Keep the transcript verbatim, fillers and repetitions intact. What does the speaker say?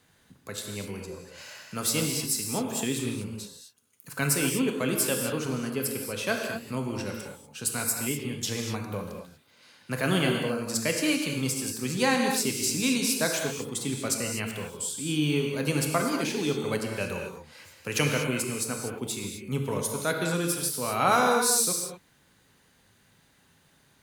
почти не было дел. Но в семьдесят седьмом все изменилось. В конце июля полиция обнаружила на детской площадке новую жертву – шестнадцатилетнюю Джейн Макдональд. Накануне она была на дискотеке вместе с друзьями, все веселились, так что пропустили последний автобус. И один из парней решил ее проводить до дома. Причем, как выяснилось на полпути, не просто так из рыцарства, а с...